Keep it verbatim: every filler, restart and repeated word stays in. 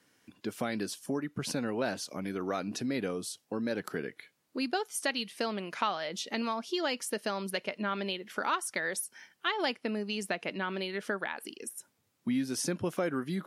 defined as forty percent or less on either Rotten Tomatoes or Metacritic. We both studied film in college, and while he likes the films that get nominated for Oscars, I like the movies that get nominated for Razzies. We use a simplified review